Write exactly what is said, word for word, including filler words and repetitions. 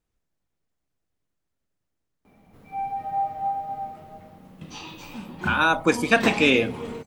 Ah, pues fíjate que